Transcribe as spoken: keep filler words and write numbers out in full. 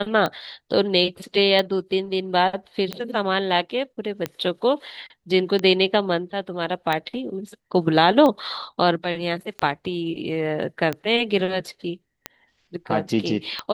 ना, तो next day या दो तीन दिन बाद फिर से सामान लाके पूरे बच्चों को, जिनको देने का मन था तुम्हारा पार्टी, उसको बुला लो और बढ़िया से पार्टी करते हैं गिरवज की, हाँ रिकॉर्ड जी की। जी।